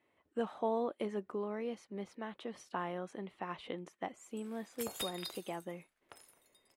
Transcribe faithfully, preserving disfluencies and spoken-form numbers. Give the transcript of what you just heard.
The whole is a glorious mismatch of styles and fashions that seamlessly blend together.